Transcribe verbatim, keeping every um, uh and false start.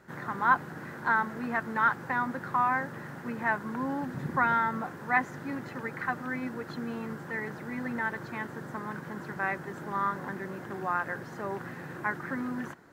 come up. Um, we have not found the car. We have moved from rescue to recovery, which means there is really not a chance that someone can survive this long underneath the water. So our crews